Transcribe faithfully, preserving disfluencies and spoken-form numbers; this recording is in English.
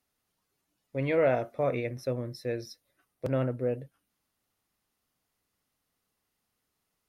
When you're at a party and someone says banana bread